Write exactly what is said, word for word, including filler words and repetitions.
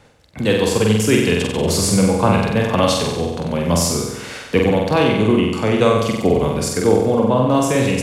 で、えっと、それについてちょっとおすすめも兼ねてね、話しておこうと思います。で、この対ぐるり会談機構なんですけど、このバンナー星人